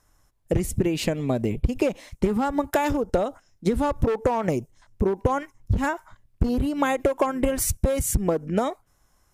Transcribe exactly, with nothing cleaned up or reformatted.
Respiration मध्ये, ठीक आहे। तेव्हा मग काय होतं, जेव्हा प्रोटॉन आहेत, प्रोटॉन ह्या पेरी मायटोकॉन्ड्रियल स्पेस मधनं